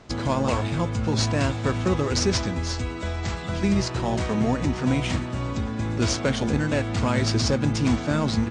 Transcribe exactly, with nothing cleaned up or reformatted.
Call our helpful staff for further assistance. Please call for more information. The special internet price is seventeen thousand